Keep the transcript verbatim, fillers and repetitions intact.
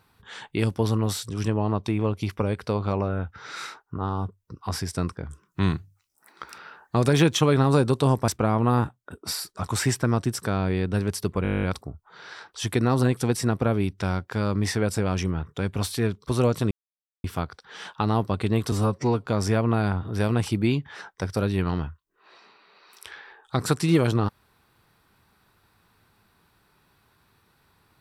jeho pozornosť už nebola na tých veľkých projektoch, ale na asistentke. Hmm. No takže človek naozaj do toho správna, ako systematická je dať veci do poriadku. Takže keď naozaj niekto veci napraví, tak my si viacej vážime. To je proste pozorovateľný fakt. A naopak, keď niekto zatlka zjavné, zjavné chyby, tak to radi nemáme. Ak sa ty dívaš na